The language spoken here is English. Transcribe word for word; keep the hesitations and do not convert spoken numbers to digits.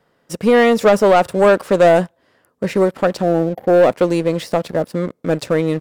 his appearance, Russell left work for the where she worked part-time cool. After leaving, she stopped to grab some Mediterranean